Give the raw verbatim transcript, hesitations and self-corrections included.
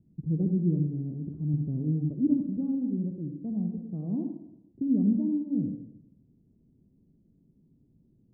별가족이 왔네, 어디 가봤다, 오, 막 이런 구경하는 재미가 또 있잖아요, 그쵸? 김영자님,